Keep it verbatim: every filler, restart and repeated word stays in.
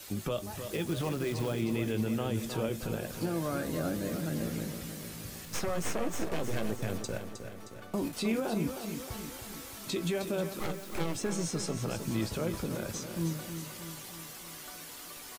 But it was one of these where you needed a knife to open it. No, right, yeah, I know, I know. So I started about behind the counter. Oh, do you, um, do, do you have a, a pair of scissors or something I can use to open this? Mm.